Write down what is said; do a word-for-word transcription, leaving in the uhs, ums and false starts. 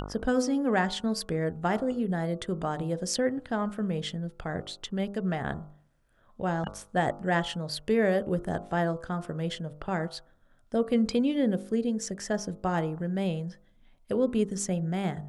Supposing a rational spirit vitally united to a body of a certain conformation of parts to make a man, whilst that rational spirit with that vital conformation of parts, though continued in a fleeting successive body, remains, it will be the same man.